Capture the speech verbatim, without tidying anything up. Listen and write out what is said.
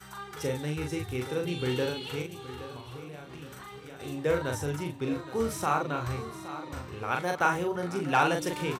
चेन्नई जे केतिरनि ई बिल्डरनि खे माहौलियाती या ईंदड़ नस्ल जी बिल्कुलु सार नाहे। लानत आहे उन्हनि जी लालच खे।